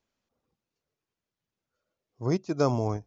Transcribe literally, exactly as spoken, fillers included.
выйти домой